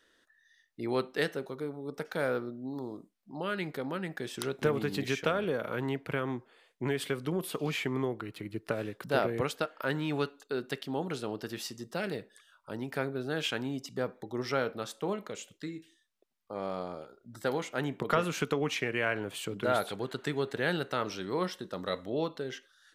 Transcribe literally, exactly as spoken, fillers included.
И вот это как бы такая, ну, маленькая-маленькая сюжетная линия. Да, вот эти еще. детали, они прям, ну, если вдуматься, очень много этих деталей. Которые... Да, просто они вот э, таким образом, вот эти все детали, они как бы, знаешь, они тебя погружают настолько, что ты э, для того, что они... Показывают, что это очень реально все. Да, есть... как будто ты вот реально там живешь, ты там работаешь,